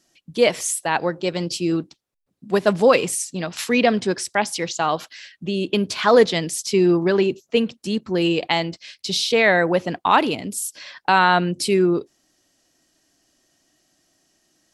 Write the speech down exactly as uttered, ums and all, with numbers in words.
gifts that were given to you with a voice, you know, freedom to express yourself, the intelligence to really think deeply and to share with an audience, um, to